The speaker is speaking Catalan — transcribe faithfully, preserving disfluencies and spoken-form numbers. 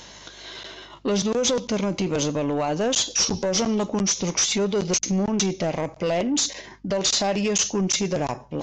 Les dues alternatives avaluades suposen la construcció de desmunts i terraplens d'alçàries considerables.